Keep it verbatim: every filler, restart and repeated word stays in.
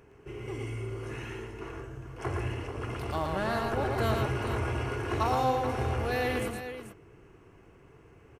Oh man, what the? How? Where is